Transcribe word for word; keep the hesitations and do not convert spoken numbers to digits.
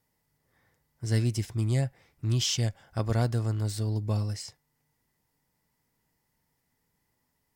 Завидев меня, нищая обрадованно заулыбалась.